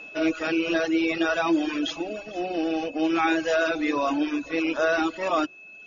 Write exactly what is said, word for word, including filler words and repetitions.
أولئك الذين لهم سوء العذاب وهم في الآخرة